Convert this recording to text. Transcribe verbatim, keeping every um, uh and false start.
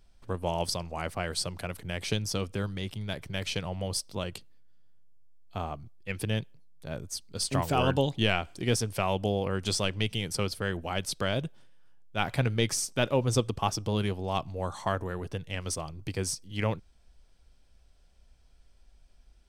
revolves on Wi-Fi or some kind of connection. So if they're making that connection almost like um, infinite, that's a strong infallible. Word. Yeah, I guess infallible, or just like making it so it's very widespread. That kind of makes, that opens up the possibility of a lot more hardware within Amazon, because you don't